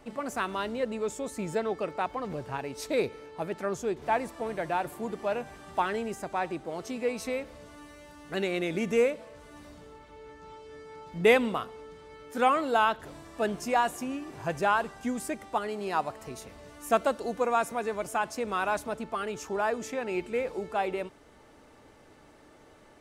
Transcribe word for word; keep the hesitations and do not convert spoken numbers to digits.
એ પણ સામાન્ય દિવસો સિઝનો કરતાં પણ વધારે છે। હવે ત્રણસો એકતાળીસ પોઈન્ટ અઢાર ફૂટ પર પાણીની સપાટી પહોંચી ગઈ છે અને એને લીધે ડેમમાં ત્રણ લાખ પંચ્યાસી હજાર ક્યુસેક પાણીની આવક થઈ છે। સતત ઉપરવાસમાં જે વરસાદ છે, મહારાષ્ટ્રમાંથી પાણી છોડાયું છે અને એટલે ઉકાઈ ડેમ